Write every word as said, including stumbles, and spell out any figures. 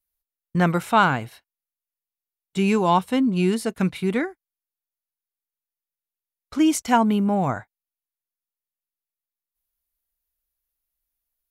Number five. Do you often use a computer? Please tell me more.